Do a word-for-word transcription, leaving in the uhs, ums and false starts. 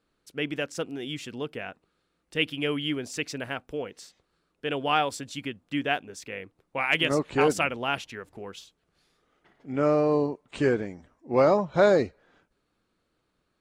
So maybe that's something that you should look at, taking O U in six and a half points. Been a while since you could do that in this game. Well, I guess no outside of last year, of course. No kidding. Well, hey,